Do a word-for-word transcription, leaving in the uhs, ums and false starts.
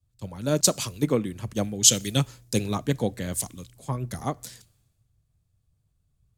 同埋咧執行呢個聯合任務上面咧訂立一個嘅法律框架。